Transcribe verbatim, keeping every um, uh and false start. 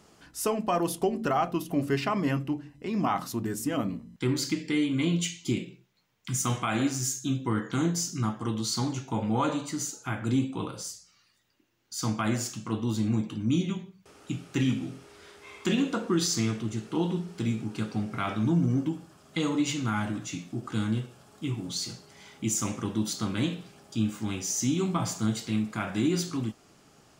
são para os contratos com fechamento em março desse ano. Temos que ter em mente que são países importantes na produção de commodities agrícolas. São países que produzem muito milho e trigo. trinta por cento de todo o trigo que é comprado no mundo é originário de Ucrânia e Rússia. E são produtos também que influenciam bastante, têm cadeias produtivas